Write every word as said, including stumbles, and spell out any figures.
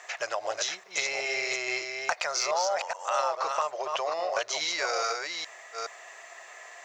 la Normandie. Et à quinze ans, un copain breton a dit euh,